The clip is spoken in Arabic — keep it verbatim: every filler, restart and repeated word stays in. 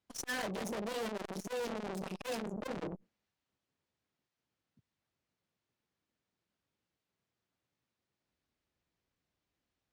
سواء جسديا ونفسيا وصحيا كله.